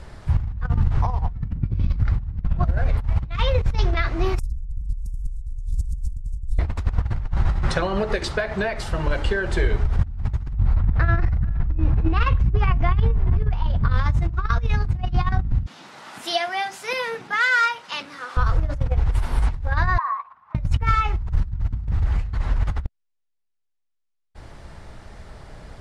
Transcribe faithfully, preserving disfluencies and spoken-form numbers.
Oh. All right. Now you're saying Mountain. Tell them what to expect next from uh, KiraTube. Uh, next we are going to do a awesome Hot Wheels video. See you real soon. Bye. And Hot Wheels are going to subscribe. Subscribe.